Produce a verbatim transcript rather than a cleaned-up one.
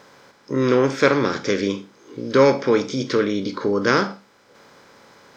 Non fermatevi. Dopo i titoli di coda